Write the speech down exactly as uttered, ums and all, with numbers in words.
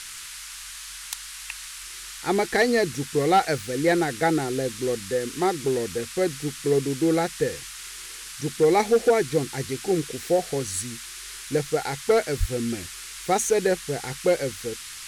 Ame kae nye dukplɔla evelia na Ghana le gblɔɖe ma gblɔɖe ƒe dukplɔɖoɖo la te? Dukplɔla xoxoa John Agyekum Kufuor xɔ zi le ƒe akpe eve me va se ɖe ƒe akpe eve